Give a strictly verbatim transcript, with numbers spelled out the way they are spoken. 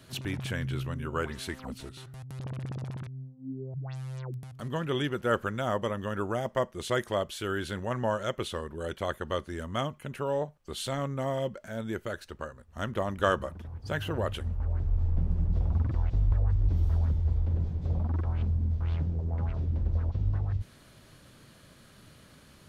speed changes when you're writing sequences. I'm going to leave it there for now, but I'm going to wrap up the Cyclops series in one more episode where I talk about the amount control, the sound knob, and the effects department. I'm Don Garbutt. Thanks for watching.